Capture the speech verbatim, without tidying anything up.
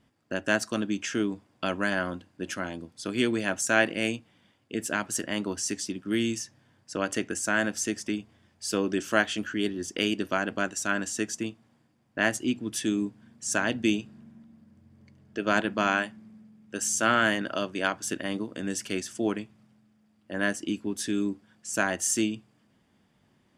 that that's going to be true around the triangle. So here we have side A, its opposite angle is sixty degrees. So I take the sine of sixty. So the fraction created is A divided by the sine of sixty. That's equal to side B divided by the sine of the opposite angle, in this case forty. And that's equal to side C